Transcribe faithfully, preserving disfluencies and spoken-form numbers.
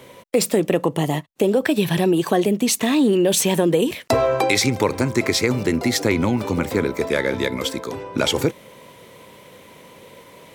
Estoy preocupada. Tengo que llevar a mi hijo al dentista y no sé a dónde ir. Es importante que sea un dentista y no un comercial el que te haga el diagnóstico. Las ofertas...